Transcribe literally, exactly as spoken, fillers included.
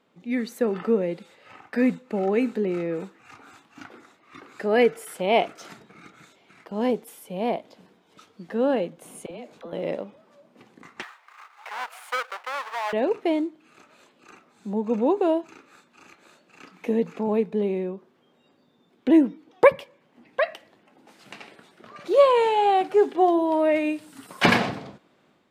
You're so good. Good boy, Blue. Good sit. Good sit. Good sit, Blue. Good sit. The door's wide open. Mooga booga. Good boy, Blue. Blue, break, break. Yeah, good boy.